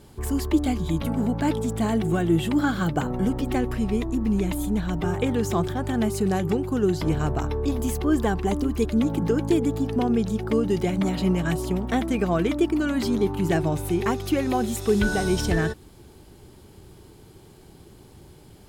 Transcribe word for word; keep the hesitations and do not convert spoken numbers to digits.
Hospitalier du groupe Agdital voit le jour à Rabat. L'hôpital privé Ibn Yassine Rabat et le Centre international d'oncologie Rabat. Il dispose d'un plateau technique doté d'équipements médicaux de dernière génération, intégrant les technologies les plus avancées, actuellement disponibles à l'échelle internationale.